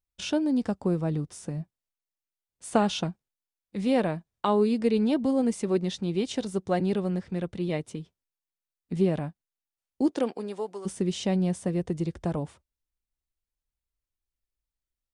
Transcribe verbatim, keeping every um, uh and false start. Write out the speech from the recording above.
Совершенно никакой эволюции. Саша. Вера, а у Игоря не было на сегодняшний вечер запланированных мероприятий. Вера. Утром у него было совещание совета директоров.